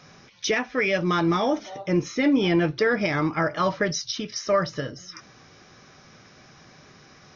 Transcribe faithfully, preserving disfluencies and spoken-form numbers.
Geoffrey of Monmouth and Simeon of Durham are Alfred's chief sources.